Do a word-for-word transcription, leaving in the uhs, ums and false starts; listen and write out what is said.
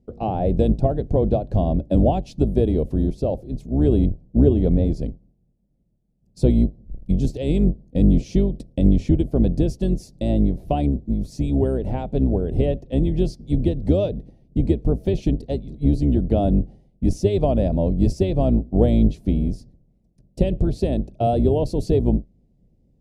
eye, then target pro dot com, and watch the video for yourself. It's really, really amazing. So you you just aim and you shoot, and you shoot it from a distance, and you find you see where it happened, where it hit, and you just you get good. You get proficient at using your gun. You save on ammo. You save on range fees. ten percent. Uh, you'll also save them.